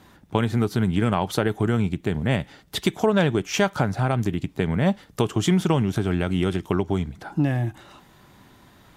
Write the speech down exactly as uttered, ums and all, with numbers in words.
버니 샌더스는 일흔아홉 살의 고령이기 때문에 특히 코로나십구에 취약한 사람들이기 때문에 더 조심스러운 유세 전략이 이어질 걸로 보입니다. 네.